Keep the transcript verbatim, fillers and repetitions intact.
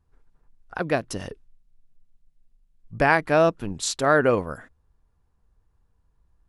I've got to back up and start over.